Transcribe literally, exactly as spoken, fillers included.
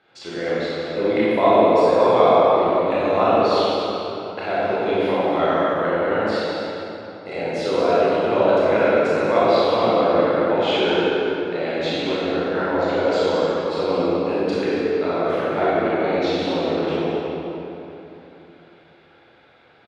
Instagrams that we can follow and say, "Oh, wow," you know, and a lot of us have clipping from our grandparents, and so I think you put all that together, it's like, "Wow, this is fun," or my grandpa shared it, and she's wearing her grandma's dress, or someone then took it, uh, referring to how you were doing, and she's one of the original